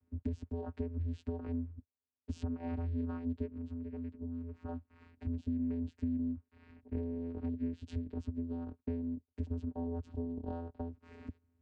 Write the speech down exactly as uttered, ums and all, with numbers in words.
det spor gennem historien, som er der hele vejen igennem, som ligger lidt ude for, kan man sige, mainstream, øh, religiøsitet og så videre. Øh, det er sådan noget som overtro og, og